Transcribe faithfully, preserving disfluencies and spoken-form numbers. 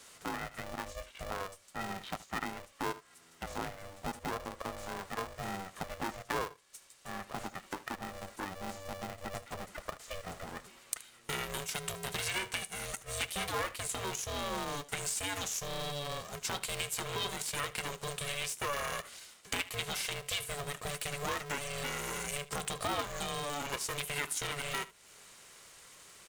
Che sul suo pensiero su ciò che inizia a muoversi anche da un punto di vista tecnico-scientifico per quel che riguarda il, il protocollo, la sanificazione del